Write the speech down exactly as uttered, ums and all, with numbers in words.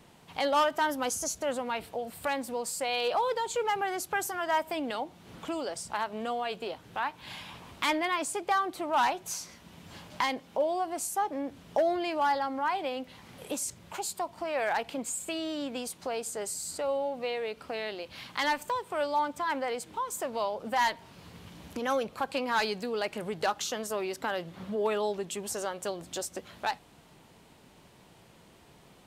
And a lot of times my sisters or my old friends will say, oh, don't you remember this person or that thing? No, clueless. I have no idea, right? And then I sit down to write, and all of a sudden, only while I'm writing, it's crystal clear. I can see these places so very clearly. And I've thought for a long time that it's possible that, you know, in cooking, how you do like a reduction, so you kind of boil all the juices until it's just, right?